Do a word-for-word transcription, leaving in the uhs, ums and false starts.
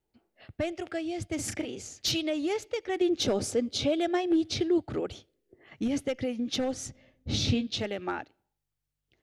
Pentru că este scris, cine este credincios în cele mai mici lucruri, este credincios și în cele mari.